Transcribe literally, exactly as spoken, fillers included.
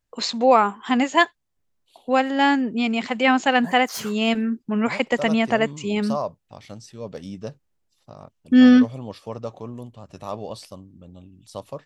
اسبوع هنزهق، ولا يعني خليها مثلا لا تلات سيوة. ايام ونروح لا حتة تانية تلات تلات أيام ايام؟ صعب عشان سيوة بعيدة، فاللي امم. هيروح المشوار ده كله انتوا هتتعبوا أصلا من السفر.